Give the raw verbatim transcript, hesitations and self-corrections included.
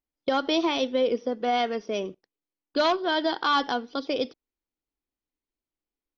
Your behavior is embarrassing. Go learn the art of social interaction.